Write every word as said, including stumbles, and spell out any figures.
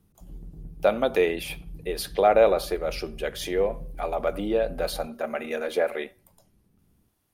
Tanmateix, és clara la seva subjecció a l'abadia de Santa Maria de Gerri.